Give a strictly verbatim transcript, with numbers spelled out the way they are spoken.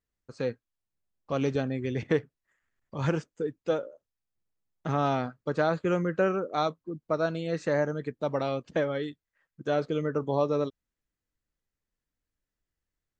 से कॉलेज जाने के लिए। और तो इतना, हाँ पचास किलोमीटर, आपको पता नहीं है शहर में कितना बड़ा होता है भाई। पचास किलोमीटर बहुत ज्यादा।